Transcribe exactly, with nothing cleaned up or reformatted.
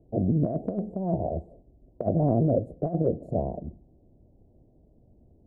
and never falls but on its buffet side.